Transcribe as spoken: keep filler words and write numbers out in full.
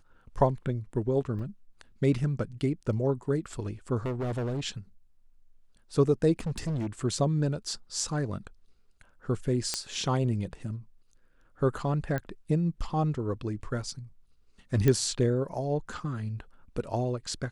prompting bewilderment, made him but gape the more gratefully for her revelation. So that they continued for some minutes silent, her face shining at him, her contact imponderably pressing, and his stare all kind but all expectant.